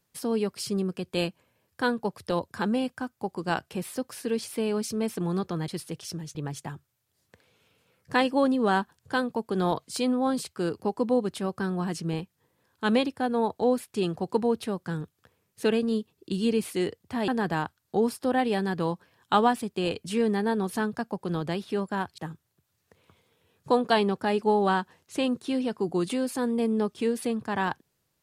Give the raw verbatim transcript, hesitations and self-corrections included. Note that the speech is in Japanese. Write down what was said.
争抑止に向けて韓国と加盟各国が結束する姿勢を示すものとなり出席しました。会合には韓国のシン・ウォンシク国防部長官をはじめ、アメリカのオースティン国防長官、それにイギリス、タイ、カナダ、オーストラリアなど合わせてじゅうななの参加国の代表がした。今回の会合はせんきゅうひゃくごじゅうさんねんの休戦から